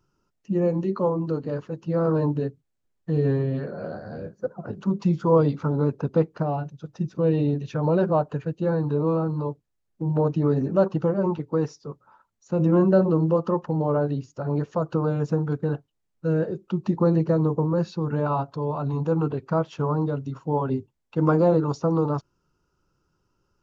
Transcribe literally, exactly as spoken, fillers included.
ti rendi conto che effettivamente eh, eh, tutti i tuoi, fra virgolette, peccati, tutti i tuoi, diciamo, malefatti, effettivamente non hanno un motivo di... Infatti, per anche questo sta diventando un po' troppo moralista, anche il fatto, per esempio, che eh, tutti quelli che hanno commesso un reato all'interno del carcere o anche al di fuori, che magari lo stanno nascondendo,